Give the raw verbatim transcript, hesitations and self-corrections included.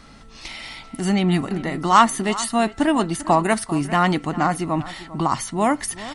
Zanimljivo je da je Glass već svoje prvo diskografsko izdanje pod nazivom Glassworks